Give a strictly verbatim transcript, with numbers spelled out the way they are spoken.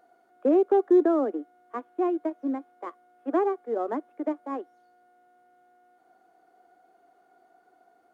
警告通り発車いたしました。しばらくお待ちください。